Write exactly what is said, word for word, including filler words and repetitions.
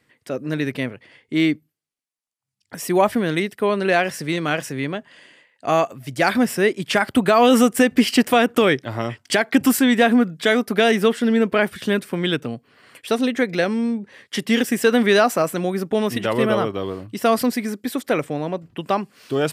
Това, нали, декември. И си лафиме, нали, такова, нали, аре се видим, аре се видиме. А, видяхме се и чак тогава зацепиш, че това е той. Ага. Чак като се видяхме, чак до тогава изобщо не ми направи впечатлението в фамилията му. Защото нали, човек, гледам четирийсет и седем видеа, аз не мога да запомня всички да, имена. Да, да, да, да. И само съм си ги записал в телефона, ама до там. Той аз